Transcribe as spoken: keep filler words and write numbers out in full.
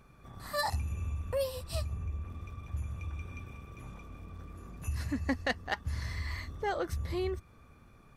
That looks painful.